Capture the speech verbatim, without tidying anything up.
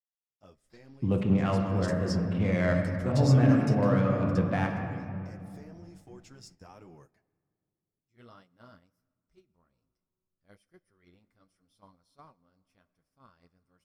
Looking elsewhere doesn't care, the whole metaphor of the back. At family fortress dot org. July ninth, pea-brained. Our scripture reading comes from Song of Solomon, chapter five, and verse